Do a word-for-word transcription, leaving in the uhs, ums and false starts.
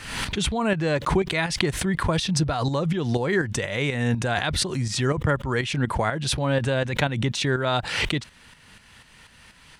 Just wanted to quick ask you three questions about Love Your Lawyer Day, and uh, absolutely zero preparation required. Just wanted uh, to kind of get your uh, get.